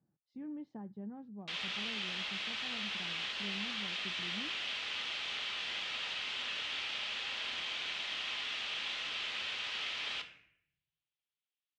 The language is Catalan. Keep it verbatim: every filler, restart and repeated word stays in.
Si un missatge no es vol que aparegui al costat a l'entrada però no es vol suprimir,